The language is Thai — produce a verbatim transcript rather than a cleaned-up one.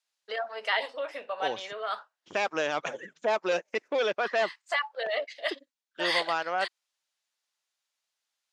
เรื่องมีการพูดถึงประมาณนี้หรือเปล่าแซ่บเลยครับแซ่บเลยพูดเลยว่าแซ่บแซ่บเลยคือประมาณว่า